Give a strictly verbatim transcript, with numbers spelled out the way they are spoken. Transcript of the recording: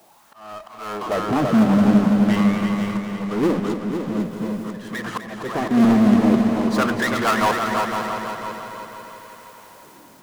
Like seven things you gotta know.